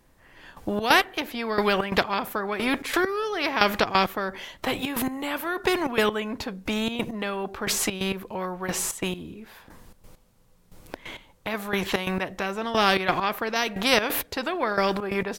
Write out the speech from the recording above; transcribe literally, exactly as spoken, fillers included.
What if you were willing to offer what you truly have to offer that you've never been willing to be, know, perceive, or receive? Everything that doesn't allow you to offer that gift to the world will you